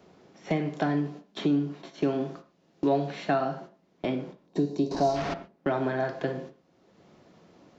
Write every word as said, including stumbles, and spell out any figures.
Sam Tan Chin Siong, Wang Sha, and Juthika Ramanathan.